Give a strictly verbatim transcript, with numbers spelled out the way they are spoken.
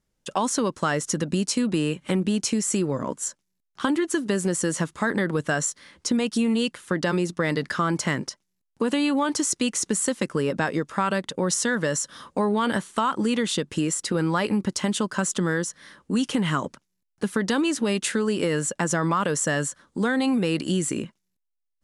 also applies to the B two B and B two C worlds. Hundreds of businesses have partnered with us to make Unique for Dummies branded content. Whether you want to speak specifically about your product or service or want a thought leadership piece to enlighten potential customers, we can help. The For Dummies way truly is, as our motto says, learning made easy.